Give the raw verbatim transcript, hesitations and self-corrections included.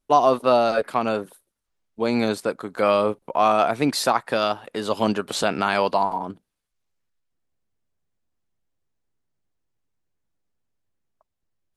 A lot of uh, kind of wingers that could go. Uh, I think Saka is one hundred percent nailed on.